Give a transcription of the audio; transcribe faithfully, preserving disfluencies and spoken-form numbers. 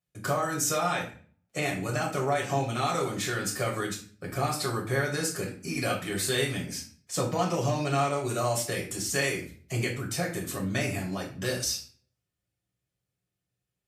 the car inside. And without the right home and auto insurance coverage, the cost to repair this could eat up your savings. So bundle home and auto with Allstate to save and get protected from mayhem like this.